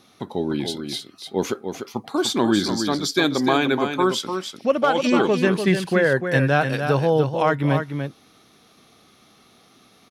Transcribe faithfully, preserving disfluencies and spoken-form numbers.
reasons, reasons. Or, for, or for, for personal, for personal reasons, reasons, to understand, to understand the mind, the mind of, a person. of a person. What about E equals M C squared and that, and that the whole, the whole argument, argument